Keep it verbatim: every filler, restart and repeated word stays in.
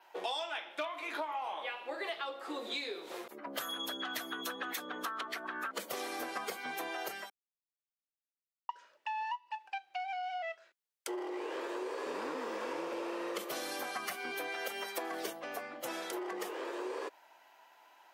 Oh, like Donkey Kong! Yeah, we're gonna outcool you.